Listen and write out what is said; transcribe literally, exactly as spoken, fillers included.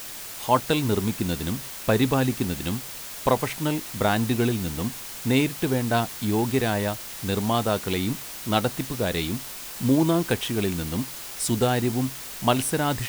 hotel നിർമ്മിക്കുന്നതിനും പരിപാലിക്കുന്നതിനും professional ബ്രാൻഡുകളിൽ നിന്നും നേരിട്ട് വേണ്ട യോഗ്യരായ നിർമ്മാതാക്കളെയും നടത്തിപ്പുകാരെയും മൂന്നാം കക്ഷികളിൽ നിന്നും സുതാര്യവും മത്സരാധിഷ്ഠിതവുമായ